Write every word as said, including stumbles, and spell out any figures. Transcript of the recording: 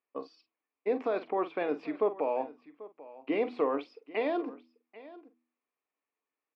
Inside Sports Fantasy Football, Game Source, and